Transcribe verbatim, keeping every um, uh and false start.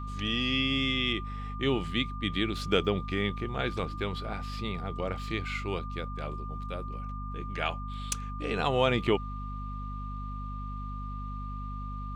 Vi, eu vi que pediram o Cidadão Kane. O que mais nós temos? Ah, sim, agora fechou aqui a tela do computador. Legal. Bem na hora em que eu